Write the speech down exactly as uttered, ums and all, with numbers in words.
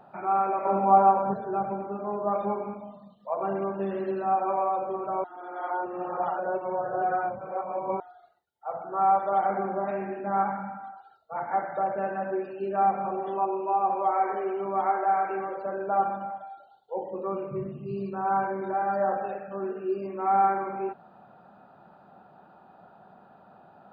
أعمالكم ويغفر لكم ذنوبكم ومن يطع الله ورسوله فأعلم ولا يغفر. أما بعد فإن محبة نبينا صلى الله عليه وعلى آله وسلم ركن في الإيمان لا يصح الإيمان به.